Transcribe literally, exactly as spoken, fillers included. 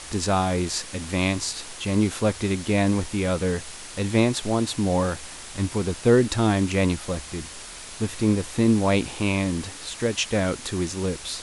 His eyes advanced, genuflected again with the other, advanced once more, and for the third time genuflected, lifting the thin white hand stretched out to his lips.